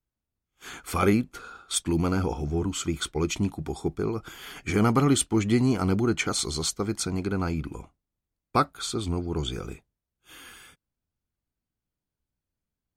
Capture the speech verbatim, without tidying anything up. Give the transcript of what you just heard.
Farid z tlumeného hovoru svých společníků pochopil, že nabrali zpoždění a nebude čas zastavit se někde na jídlo. Pak se znovu rozjeli.